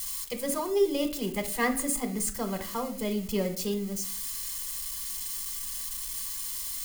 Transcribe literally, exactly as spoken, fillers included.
It was only lately that Francis had discovered how very dear Jane was